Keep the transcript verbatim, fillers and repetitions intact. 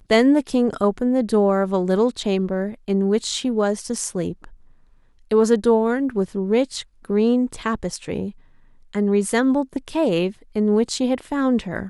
Then the king opened the door of a little chamber in which she was to sleep. It was adorned with rich green tapestry, and resembled the cave in which she had found her.